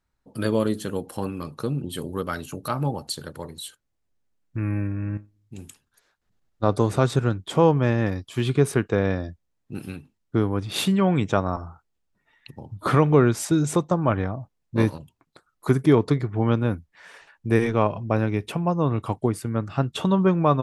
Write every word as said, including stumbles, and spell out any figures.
레버리지로 번 만큼 이제 올해 많이 좀 까먹었지, 레버리지. 음, 음, 나도 사실은 처음에 주식했을 때 음, 음. 그 뭐지, 신용이잖아. 어, 그런 걸 쓰, 썼단 말이야. 어, 근데 어. 그게 어떻게 보면은 내가 만약에 천만 원을 갖고 있으면 한 천오백만